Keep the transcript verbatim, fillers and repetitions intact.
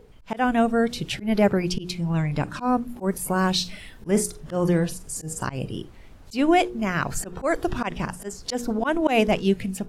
Head on over to Trina Deborah teaching and learning dot com forward slash List Builders Society. Do it now. Support the podcast. It's just one way that you can support